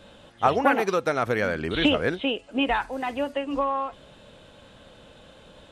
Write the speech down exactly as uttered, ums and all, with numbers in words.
¿Alguna bueno, anécdota en la Feria del Libro, sí, Isabel? Sí, mira, una yo tengo...